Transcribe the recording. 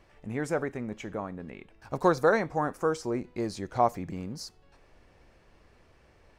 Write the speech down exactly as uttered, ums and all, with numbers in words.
And here's everything that you're going to need. Of course, very important, firstly, is your coffee beans.